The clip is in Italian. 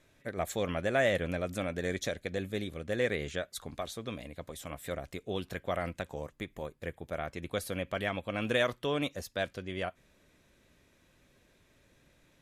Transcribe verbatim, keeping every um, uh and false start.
la forma dell'aereo nella zona delle ricerche del velivolo dell'Eresia, scomparso domenica. Poi sono affiorati oltre quaranta corpi poi recuperati. Di questo ne parliamo con Andrea Artoni, esperto di via